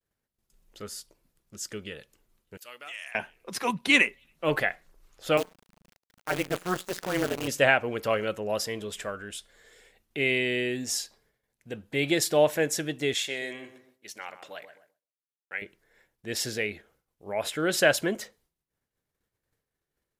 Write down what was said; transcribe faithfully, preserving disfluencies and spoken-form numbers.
So let's, let's go get it. You want to talk about it? Yeah, let's go get it. Okay. So I think the first disclaimer that needs to happen when talking about the Los Angeles Chargers is the biggest offensive addition is not a player, right? This is a roster assessment.